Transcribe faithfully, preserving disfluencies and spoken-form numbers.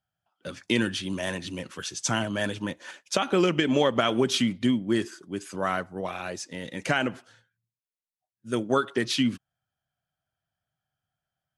of energy management versus time management. Talk a little bit more about what you do with, with ThriveWise and, and kind of the work that you've